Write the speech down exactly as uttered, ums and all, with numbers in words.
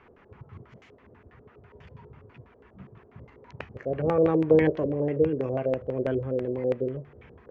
Kaduhang number na to mga idol, duha ra itong dalhon ni mga idol.